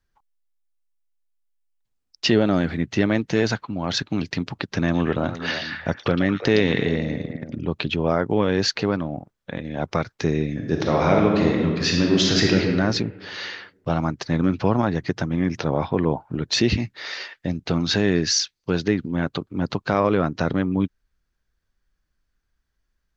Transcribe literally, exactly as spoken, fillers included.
Sí, bueno, definitivamente es acomodarse con el tiempo que tenemos, ¿verdad? Actualmente eh, lo que yo hago es que, bueno, eh, aparte de trabajar, lo que, lo que sí me gusta es ir al gimnasio para mantenerme en forma, ya que también el trabajo lo, lo exige. Entonces, pues de, me ha, to- me ha tocado levantarme muy